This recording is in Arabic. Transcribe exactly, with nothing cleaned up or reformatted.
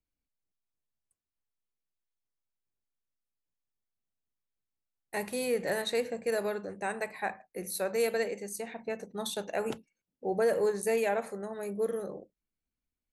أكيد أنا شايفة كده برضه، أنت عندك حق. السعودية بدأت السياحة فيها تتنشط قوي، وبدأوا إزاي يعرفوا إن هم يجروا